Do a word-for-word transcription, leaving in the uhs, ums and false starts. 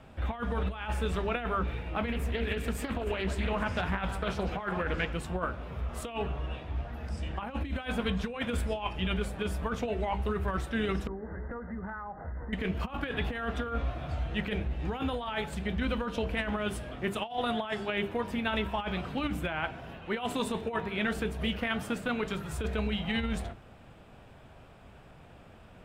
cardboard glasses or whatever. I mean, it's, it's a simple way, so you don't have to have special hardware to make this work. So I hope you guys have enjoyed this walk, you know, this, this virtual walkthrough for our studio tool. It shows you how you can puppet the character, you can run the lights, you can do the virtual cameras. It's all in Lightwave. fourteen ninety-five includes that. We also support the InterSense V CAM system, which is the system we used